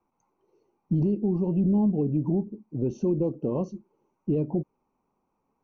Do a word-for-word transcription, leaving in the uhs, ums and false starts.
Il est aujourd'hui membre du groupe The So Doctors et accompagne